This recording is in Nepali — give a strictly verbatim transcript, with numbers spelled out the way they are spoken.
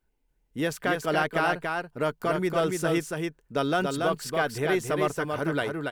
यसका कलाकार र कर्मीदल सहित सहित द लन्चबक्सका धेरै समर्थकहरूलाई